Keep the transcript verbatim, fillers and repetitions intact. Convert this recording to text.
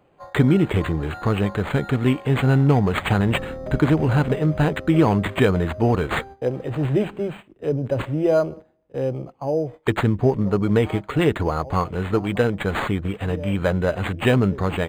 Communicating this project effectively is an enormous challenge because it will have an impact beyond Germany's borders. It's important that we make it clear to our partners that we don't just see the Energiewende as a German project.